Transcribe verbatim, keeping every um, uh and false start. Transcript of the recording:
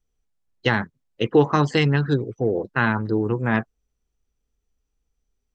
อย่างไอ้พวกเข้าเส้นก็คือโอ้โหตามดูทุกนัด